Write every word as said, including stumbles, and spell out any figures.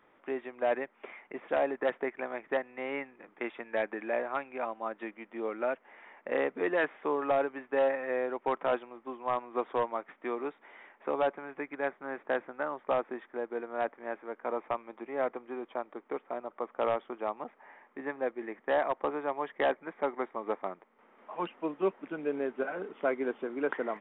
rejimleri İsrail'i desteklemekten neyin peşindedirler, hangi amaca gidiyorlar? E, böyle soruları biz de e, röportajımızda uzmanımıza sormak istiyoruz. Sohbetimizde Giresun Üniversitesi'nden Uluslararası İlişkiler Bölümü Öğretim Üyesi ve Karasal Müdürü Yardımcı Doçent Doktor Sayın Abbas Karasu hocamız bizimle birlikte. Abbas hocam hoş geldiniz, saygılar efendim. Hoş bulduk. Bütün dinleyiciler saygıyla, sevgiyle selam.